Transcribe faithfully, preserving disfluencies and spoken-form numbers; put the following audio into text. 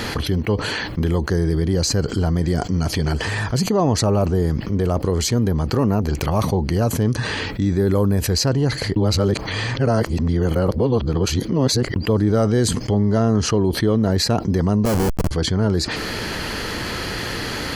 por ciento de lo que debería ser la media nacional. Así que vamos a hablar de, de la profesión de matrona, del trabajo que hacen y de lo necesarias que vas a leer y liberar votos de los no es que autoridades pongan solución a esa demanda de profesionales.